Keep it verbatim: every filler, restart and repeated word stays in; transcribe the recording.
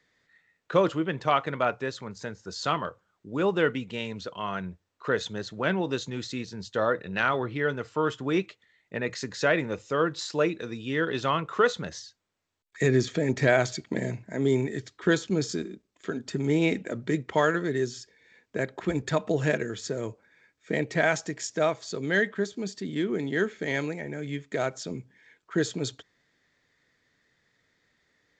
Coach, we've been talking about this one since the summer. Will there be games on Christmas? When will this new season start? And now we're here in the first week, and it's exciting. The third slate of the year is on Christmas. It is fantastic, man. I mean, it's Christmas. For, to me, a big part of it is that quintuple header. So fantastic stuff. So Merry Christmas to you and your family. I know you've got some Christmas